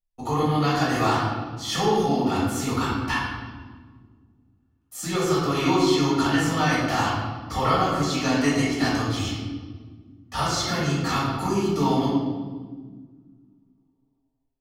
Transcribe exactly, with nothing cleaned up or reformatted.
心の中では商法が強かった。強さと容姿を兼ね備えた虎名富士が出てきた時、確かにかっこいいと思った。